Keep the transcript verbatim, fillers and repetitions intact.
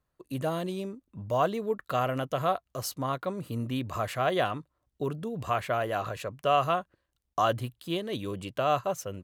इदानीं बालिवुड् कारणतः अस्माकं हिन्दीभाषायाम् उर्दूभाषायाः शब्दाः आधिक्येन योजिताः सन्ति